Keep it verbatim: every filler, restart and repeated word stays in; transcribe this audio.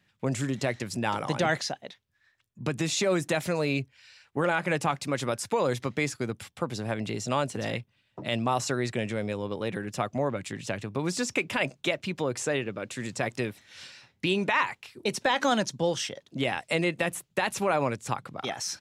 when True Detective's not on. The dark side. But this show is definitely, we're not going to talk too much about spoilers, but basically the p- purpose of having Jason on today, and Miles Surrey is going to join me a little bit later to talk more about True Detective, but was just to kind of get people excited about True Detective being back. It's back on its bullshit. Yeah, and it, that's that's what I want to talk about. Yes.